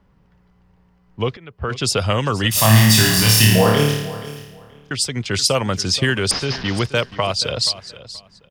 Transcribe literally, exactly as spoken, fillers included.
Looking to purchase a home or refinance your existing mortgage? Your Signature Settlements is here to assist you with that process.